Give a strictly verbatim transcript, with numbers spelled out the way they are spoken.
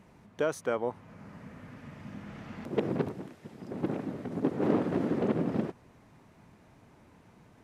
Dust Devil.